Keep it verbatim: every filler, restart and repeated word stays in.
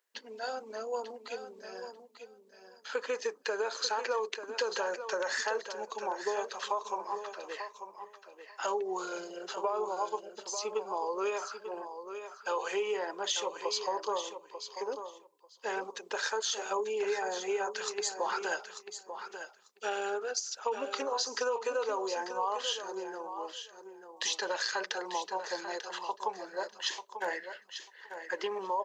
منها إن هو ممكن ممكن فكرة التدخل. ساعات لو أنت تدخلت ممكن الموضوع يتفاقم أكتر، أو في بعض المواقف ممكن تسيب المواضيع لو هي ماشية ببساطة كده ما تتدخلش قوي، هي هي هتخلص لوحدها. آه بس أو ممكن أصلا كده وكده لو يعني معرفش يعني لو مش تدخلت الموضوع كان هيتفاقم ولا لأ، مش عارف. فدي من المواقف